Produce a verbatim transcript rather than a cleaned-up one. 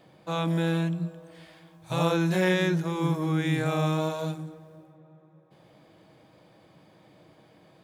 Amen. Hallelujah.